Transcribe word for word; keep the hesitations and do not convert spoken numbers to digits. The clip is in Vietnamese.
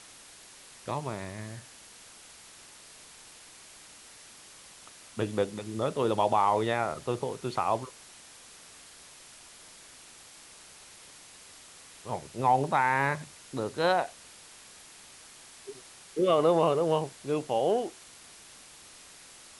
Có mà. Đừng đừng đừng nói tôi là bào bào nha, tôi tôi, tôi sợ ông. Ồ, ngon ta. Được á. Đúng không, đúng không, đúng không, ngư phủ.